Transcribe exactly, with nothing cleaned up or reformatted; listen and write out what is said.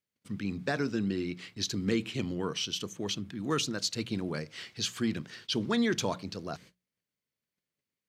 from being better than me is to make him worse, is to force him to be worse, and that's taking away his freedom. So when you're talking to left